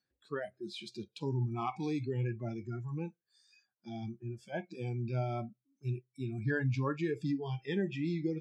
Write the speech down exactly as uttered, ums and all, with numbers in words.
Correct. It's just a total monopoly granted by the government, um, in effect. And, uh, in, you know, here in Georgia, if you want energy, you go to